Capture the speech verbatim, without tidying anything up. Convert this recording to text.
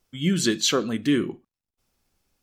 use it certainly do.